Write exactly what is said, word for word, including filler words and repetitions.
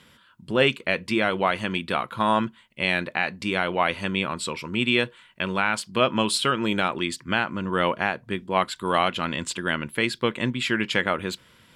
Blake at D I Y Hemi dot com and at D I Y Hemi on social media. And last but most certainly not least, Matt Monroe at Big Blocks Garage on Instagram and Facebook. And be sure to check out his